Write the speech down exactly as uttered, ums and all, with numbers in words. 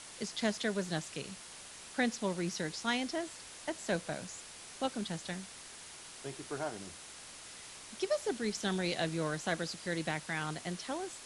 is Chester Wisniewski, Principal Research Scientist at Sophos. Welcome, Chester. Thank you for having me. Give us a brief summary of your cybersecurity background and tell us